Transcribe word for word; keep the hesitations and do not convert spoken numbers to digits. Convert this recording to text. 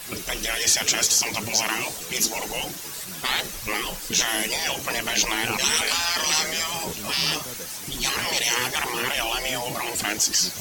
Teď devadesát šesť som to pozeral v Pittsburghu. No, že nie je úplne bežné. Jágar, Lemieux, Jaromír Jágr, Mario Lemieux, Ron Francis.